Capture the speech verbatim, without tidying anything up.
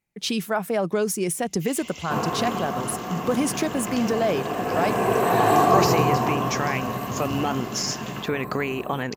Chief Rafael Grossi is set to visit the plant to check levels, but his trip has been delayed, right? Grossi has been trying for months to agree on an